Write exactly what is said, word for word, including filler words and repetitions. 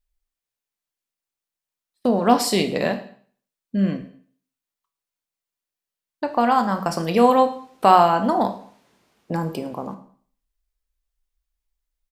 そうらしいで。うん。だからなんかそのヨーロッパの、なんていうのかな。